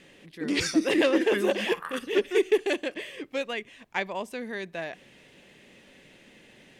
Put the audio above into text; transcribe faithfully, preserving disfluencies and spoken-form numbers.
Drew or something. But like I've also heard that